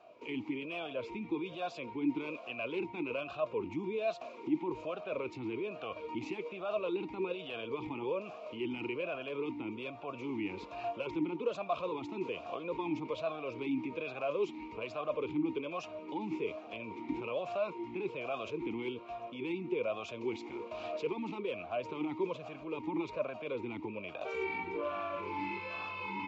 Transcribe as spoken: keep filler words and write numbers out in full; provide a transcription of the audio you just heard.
El Pirineo y las cinco villas se encuentran en alerta naranja por lluvias y por fuertes rachas de viento, y se ha activado la alerta amarilla en el Bajo Aragón y en la Ribera del Ebro también por lluvias. Las temperaturas han bajado bastante. Hoy no vamos a pasar de los veintitrés grados. A esta hora, por ejemplo, tenemos once en Zaragoza, trece grados en Teruel y veinte grados en Huesca. Sepamos también a esta hora cómo se circula por las carreteras de la comunidad.